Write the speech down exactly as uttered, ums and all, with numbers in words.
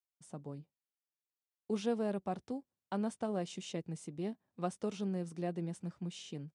собой. Уже в аэропорту она стала ощущать на себе восторженные взгляды местных мужчин.